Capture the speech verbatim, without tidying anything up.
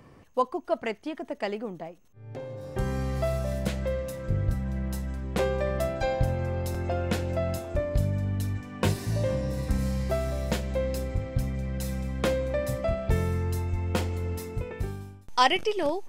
ఒక్కొక్క ప్రత్యేకత కలిగి ఉంటాయి. అరటిలో